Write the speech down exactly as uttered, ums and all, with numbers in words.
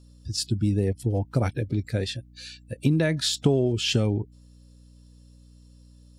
It's to be there for C R U T application. The index, store, show,